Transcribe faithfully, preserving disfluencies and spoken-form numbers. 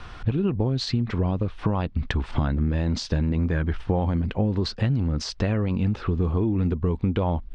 The little boy seemed rather frightened to find the man standing there before him and all those animals staring in through the hole in the broken door.